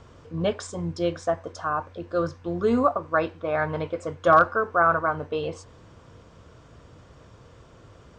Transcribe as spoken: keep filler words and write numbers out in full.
nicks and digs at the top. It goes blue right there, and then it gets a darker brown around the base.